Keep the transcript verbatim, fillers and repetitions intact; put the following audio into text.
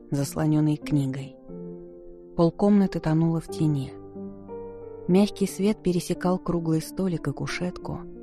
заслоненный книгой. Полкомнаты тонуло в тени. Мягкий свет пересекал круглый столик и кушетку,